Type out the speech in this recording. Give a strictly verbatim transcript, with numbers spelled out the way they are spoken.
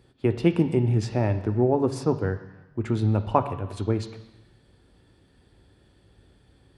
He had taken in his hand the roll of silver which was in the pocket of his waistcoat.